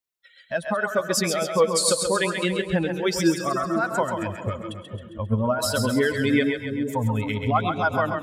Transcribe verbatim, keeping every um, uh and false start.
As part of focusing on, quote, supporting independent voices on our platform, end quote. Over the last several years, Medium, formerly a blogging platform,